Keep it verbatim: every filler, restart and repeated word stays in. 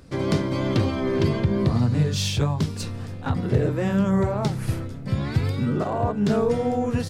Money's short, I'm living rough. Lord knows it's